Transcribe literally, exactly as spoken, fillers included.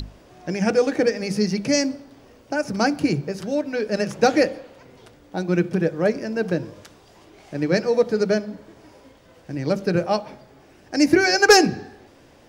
And he had a look at it and he says, "You ken, that's manky. It's worn out and it's dug it. I'm going to put it right in the bin." And he went over to the bin and he lifted it up and he threw it in the bin.